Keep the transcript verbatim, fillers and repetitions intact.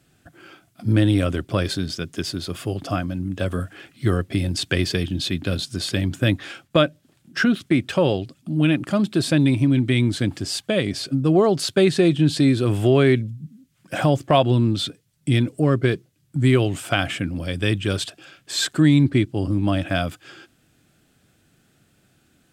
many other places that this is a full-time endeavor. European Space Agency does the same thing. But truth be told, when it comes to sending human beings into space, the world's space agencies avoid health problems in orbit the old-fashioned way. They just screen people who might have